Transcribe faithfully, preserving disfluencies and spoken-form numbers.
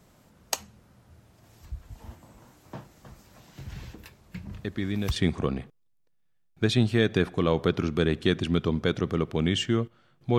Επειδή είναι σύγχρονη. Δεν συγχέεται εύκολα ο Πέτρος Μπερεκέτης με τον Πέτρο Πελοποννήσιο,